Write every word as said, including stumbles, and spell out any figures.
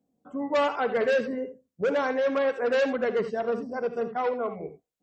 tuba a gare shi muna neman ya tsare mu daga sharri-sharrin kawunan mu